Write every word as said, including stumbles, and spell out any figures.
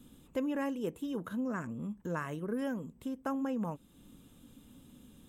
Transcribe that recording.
แต่มีรายละเอียดที่อยู่ข้างหลังหลายเรื่องที่ต้องไม่มอง